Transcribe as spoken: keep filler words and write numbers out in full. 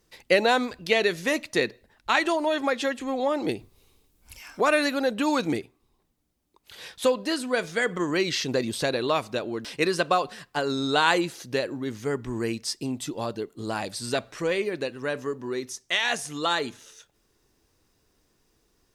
and I'm get evicted, I don't know if my church will want me. What are they going to do with me? So this reverberation that you said, I love that word. It is about a life that reverberates into other lives. It's a prayer that reverberates as life.